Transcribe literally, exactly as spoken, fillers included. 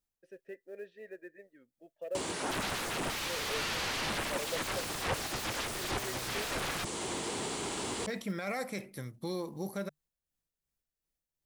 mesela teknolojiyle dediğim gibi bu para Peki merak ettim. Bu bu kadar